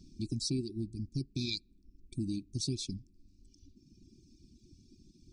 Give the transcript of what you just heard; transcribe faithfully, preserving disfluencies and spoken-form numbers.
You can see that we've been put back to the position